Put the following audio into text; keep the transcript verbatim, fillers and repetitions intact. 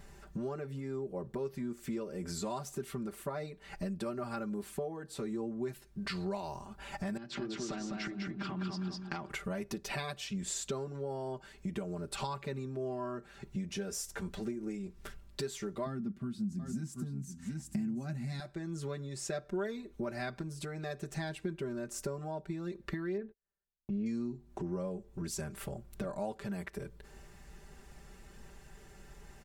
one of you or both of you feel exhausted from the fight and don't know how to move forward, so you'll withdraw. And that's where, that's the, where silent the silent retreat comes, comes out, right? Detach, you stonewall, you don't want to talk anymore, you just completely disregard the person's existence. existence. And what happens when you separate? What happens during that detachment, during that stonewall period? You grow resentful. They're all connected.